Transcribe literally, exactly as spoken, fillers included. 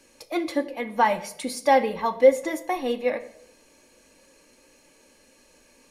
and took advice to study how business behavior